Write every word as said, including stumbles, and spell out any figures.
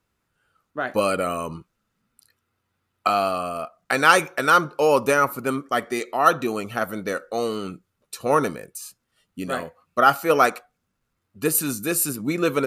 Right. But um, uh, and I and I'm all down for them, like they are doing, having their own tournaments, you know. Right. But I feel like this is this is we live in